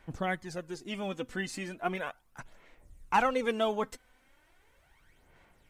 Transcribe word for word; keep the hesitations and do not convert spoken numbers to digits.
practice at this, even with the preseason. I mean, I, I don't even know what.